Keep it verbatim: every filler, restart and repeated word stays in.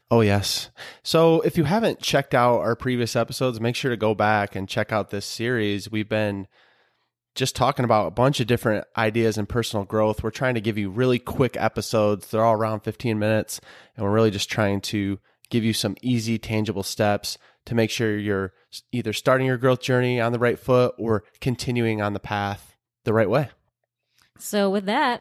Oh, yes. So if you haven't checked out our previous episodes, make sure to go back and check out this series. We've been just talking about a bunch of different ideas in personal growth. We're trying to give you really quick episodes. They're all around fifteen minutes, and we're really just trying to give you some easy, tangible steps to make sure you're either starting your growth journey on the right foot or continuing on the path the right way. So with that,